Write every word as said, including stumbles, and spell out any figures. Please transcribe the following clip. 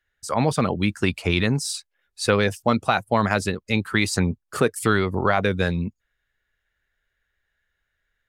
It's almost on a weekly cadence. So if one platform has an increase in click-through rather than